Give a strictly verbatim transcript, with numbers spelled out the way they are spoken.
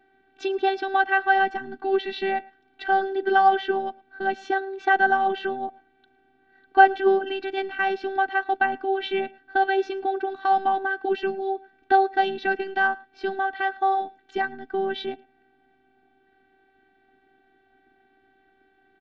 今天熊猫太后要讲的故事是城里的老鼠和乡下的老鼠。关注荔枝电台熊猫太后白故事和微信公众号猫妈故事屋，都可以收听到熊猫太后讲的故事。